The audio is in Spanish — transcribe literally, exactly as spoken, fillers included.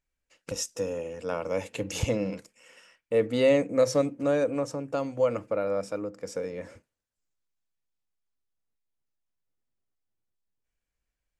Este, la verdad es que bien, es bien, no son, no, no son tan buenos para la salud que se diga.